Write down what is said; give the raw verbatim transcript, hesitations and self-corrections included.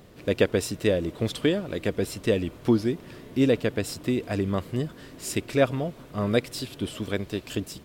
La capacité à les construire, la capacité à les poser et la capacité à les maintenir, c'est clairement un actif de souveraineté critique